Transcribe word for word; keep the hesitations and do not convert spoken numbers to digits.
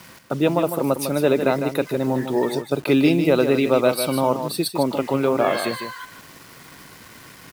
Abbiamo la formazione delle grandi catene montuose perché l'India alla deriva verso nord si scontra con l'Eurasia.